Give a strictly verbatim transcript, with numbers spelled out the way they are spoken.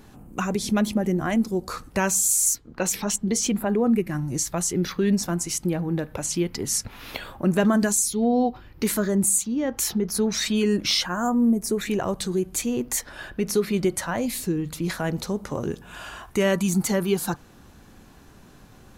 habe ich manchmal den Eindruck, dass das fast ein bisschen verloren gegangen ist, was im frühen zwanzigsten Jahrhundert passiert ist. Und wenn man das so differenziert, mit so viel Charme, mit so viel Autorität, mit so viel Detail füllt wie Chaim Topol, der diesen Tewir verkauft,